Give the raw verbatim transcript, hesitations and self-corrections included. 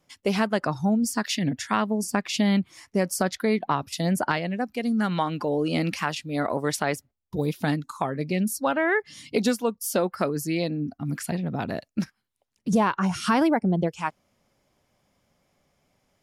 They had like a home section, a travel section. They had such great options. I ended up getting the Mongolian cashmere oversized boyfriend cardigan sweater. It just looked so cozy and I'm excited about it. Yeah, I highly recommend their cat.